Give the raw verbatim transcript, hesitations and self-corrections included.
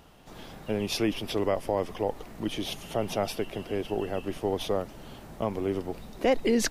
and then he sleeps until about five o'clock, which is fantastic compared to what we had before, so unbelievable. That is